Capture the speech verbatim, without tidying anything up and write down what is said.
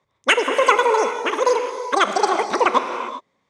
నాకు ఈ సంస్కృతి అవకాశం ఉందని నాకు అసలు తెలియదు. అయ్యా, డిస్ట్రిక్ట్ చేసిన గుడ్ థ్యాంక్ యూ డాక్టర్.